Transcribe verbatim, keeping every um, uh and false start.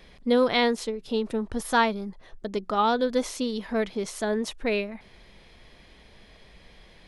No answer came from Poseidon, but the god of the sea heard his son's prayer.